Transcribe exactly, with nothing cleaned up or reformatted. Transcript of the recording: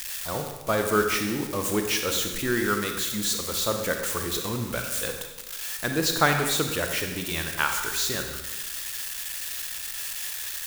Well, by virtue of which a superior makes use of a subject for his own benefit, and this kind of subjection began after sin.